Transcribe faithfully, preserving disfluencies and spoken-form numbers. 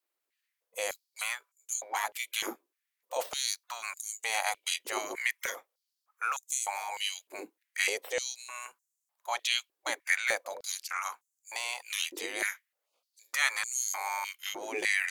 ẹ̀pín dọ́gba gíga tó fẹ́ẹ̀ tó nǹkan bí ẹgbẹ̀jọ mítà lókè ìwọ̀n omi òkun, èyí tí ó mú kó jẹ́ pẹ̀tẹ́lẹ̀ tó ga jùlọ ní Nàìjíríà. Díẹ̀ nínú àwọn àwọlé rẹ̀